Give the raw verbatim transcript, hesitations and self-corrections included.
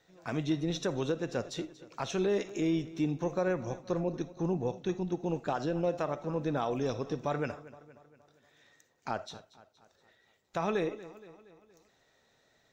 আমি যে জিনিসটা বোঝাতে চাচ্ছি, আসলে এই তিন প্রকারের ভক্তের মধ্যে কোনো ভক্তই কিন্তু কোনো কাজের নয়, তারা কোনোদিন আউলিয়া হতে পারবে না। আচ্ছা, তাহলে